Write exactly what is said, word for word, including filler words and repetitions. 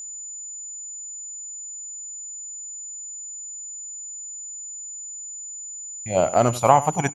يا انا بصراحه فكره